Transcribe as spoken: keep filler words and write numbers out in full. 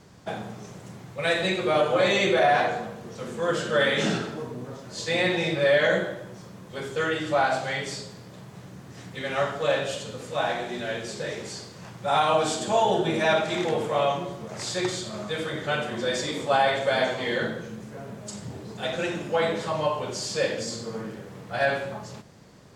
When I think about way back to first grade, standing there with thirty classmates, giving our pledge to the flag of the United States. Now, I was told we have people from six different countries. I see flags back here. I couldn't quite come up with six. I have